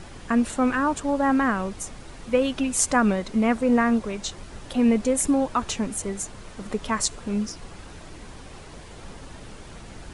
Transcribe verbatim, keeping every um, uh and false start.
and from out all their mouths, vaguely stammered in every language, came the dismal utterances of the Cascoons.